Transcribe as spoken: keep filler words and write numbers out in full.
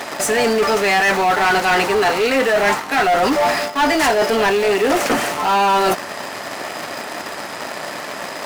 ഇന്നിപ്പോൾ വേറെ ബോർഡറാണ് കാണിക്കുന്നത്. നല്ലൊരു റെഡ് കളറും അതിനകത്ത് നല്ലൊരു